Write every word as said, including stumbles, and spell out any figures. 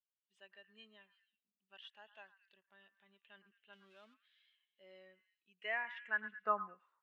w zagadnieniach, w warsztatach, które Panie plan, planują, idea szklanych domów.